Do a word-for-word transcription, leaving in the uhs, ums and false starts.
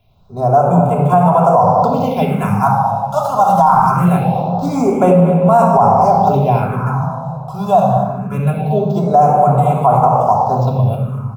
เนี่ยแล้วอยู่เคียงข้างกันมาตลอดก็ไม่ใช่ใครที่ไหนครับก็คือภรรยานี่แหละที่เป็นมากกว่าแค่ภรรยาเป็นเพื่อนเป็นนักคู่คิดและคนที่คอยซัพพอร์ตกันเสมอ